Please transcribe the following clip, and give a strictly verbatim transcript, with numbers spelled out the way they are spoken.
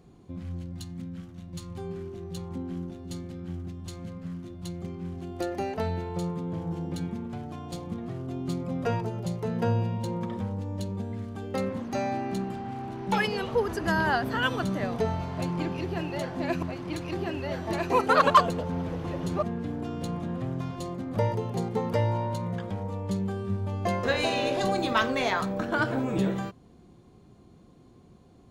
서 있는 포즈가 사람 같아요. 이렇게 이렇게 하는데 이렇게 이렇게 하는데. 저희 행운이 막내요. 행운이요?